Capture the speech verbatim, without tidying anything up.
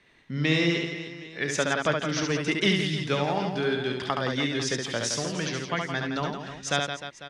mais ça n'a pas toujours été évident de, de travailler de cette façon, mais je crois que maintenant, ça